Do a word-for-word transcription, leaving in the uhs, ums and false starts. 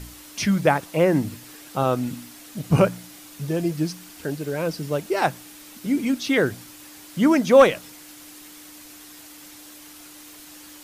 to that end. Um, but then he just turns it around and says, like, yeah, you, you cheer. You enjoy it.